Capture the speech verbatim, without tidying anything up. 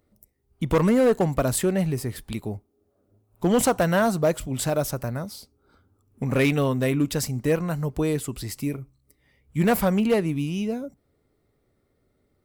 Y por medio de comparaciones les explicó cómo Satanás va a expulsar a Satanás. Un reino donde hay luchas internas no puede subsistir, y una familia dividida